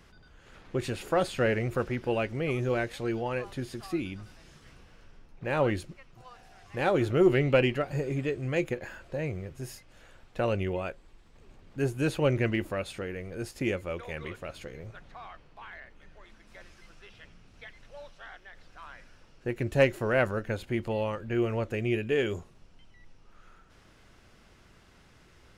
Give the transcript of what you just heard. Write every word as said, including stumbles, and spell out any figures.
which is frustrating for people like me who actually want it to succeed. Now he's now he's moving, but he he didn't make it. Dang, it's just telling you what. This this one can be frustrating. This T F O can be frustrating. It can take forever because people aren't doing what they need to do.